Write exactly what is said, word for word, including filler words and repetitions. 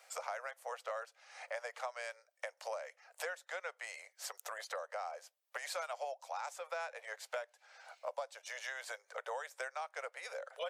It's the high-ranked four stars, and they come in and play. There's going to be some three-star guys, but you sign a whole class of that, and you expect a bunch of Jujus and Odoris, they're not going to be there. What